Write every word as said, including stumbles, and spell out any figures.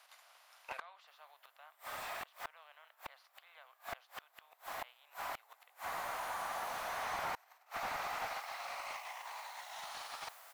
Gauz ezagututa, espero genuen eskila estutu egin digute.